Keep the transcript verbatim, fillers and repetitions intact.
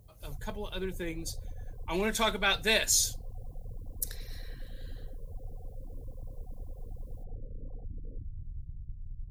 a couple of other things. I want to talk about this.